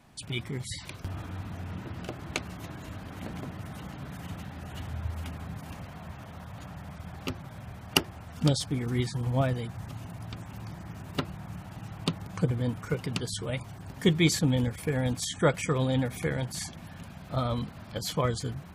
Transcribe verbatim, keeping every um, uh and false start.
speakers. Must be a reason why they put them in crooked this way. Could be some interference, structural interference, um, as far as the